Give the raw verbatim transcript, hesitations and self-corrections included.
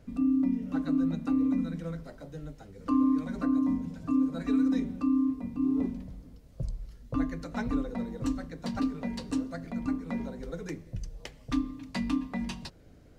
ತಕ್ಕದ್ದನ್ನ ತಂಗಿರಕ ತನಗಿರಕ ತಕ್ಕದ್ದನ್ನ ತಂಗಿರಕ ತನಗಿರಕ ತಕ್ಕದ್ದನ್ನ ತನಗಿರಕ ತಕ್ಕತ್ತ ತಂಗಿರಕ ತನಗಿರಕ ತಕ್ಕತ್ತ ತಂಗಿರಕ ತಕ್ಕತ್ತ ತಂಗಿರಕ ತನಗಿರಕ